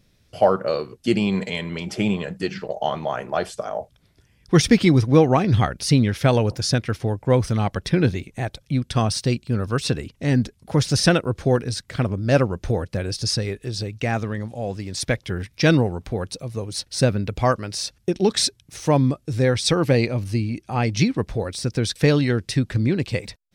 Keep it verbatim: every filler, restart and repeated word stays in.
part of getting and maintaining a digital online lifestyle. We're speaking with Will Reinhardt, Senior Fellow at the Center for Growth and Opportunity at Utah State University. And, of course, the Senate report is kind of a meta report. That is to say, it is a gathering of all the Inspector General reports of those seven departments. It looks from their survey of the I G reports that there's failure to communicate.